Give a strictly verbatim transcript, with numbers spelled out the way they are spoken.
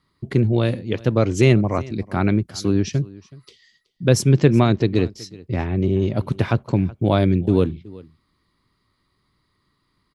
ممكن هو يعتبر زين مرات الايكونوميك سوليوشن، بس مثل ما انت قلت يعني اكو تحكم هواية من دول